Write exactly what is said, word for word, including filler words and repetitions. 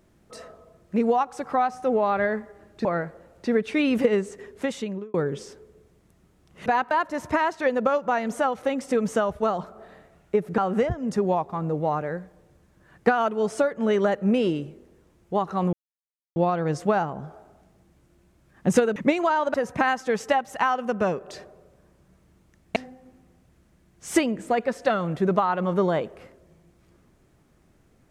And he walks across the water to, to retrieve his fishing lures. The Baptist pastor in the boat by himself thinks to himself, well, if God allowed them to walk on the water, God will certainly let me walk on the water as well. And so, the, meanwhile, the Baptist pastor steps out of the boat and sinks like a stone to the bottom of the lake.